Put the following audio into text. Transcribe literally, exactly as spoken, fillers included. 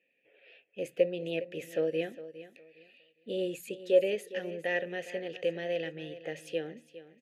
este mini episodio. Y si quieres ahondar más en el tema de la meditación,